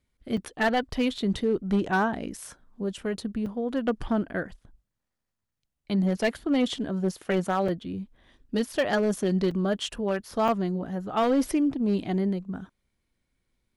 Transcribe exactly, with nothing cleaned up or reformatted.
its adaptation to the eyes, which were to behold it upon earth. In his explanation of this phraseology, Mister Ellison did much towards solving what has always seemed to me an enigma.